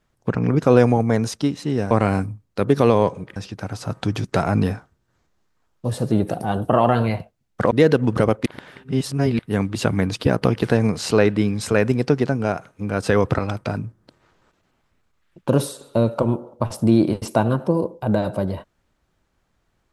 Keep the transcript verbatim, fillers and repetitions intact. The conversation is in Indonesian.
Kurang lebih kalau yang mau main ski sih ya orang. Tapi kalau sekitar satu jutaan ya. Oh, satu jutaan per orang ya. Per- Dia ada beberapa pi- istilah yang bisa main ski atau kita yang sliding. Sliding itu kita nggak nggak sewa peralatan. Terus eh, ke- pas di istana tuh ada apa aja?